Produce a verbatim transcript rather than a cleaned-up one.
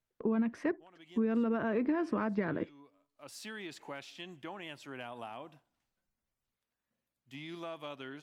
وانا كسبت. ويلا بقى اجهز وعدي عليا. A serious question. Don't answer it out loud. Do you love others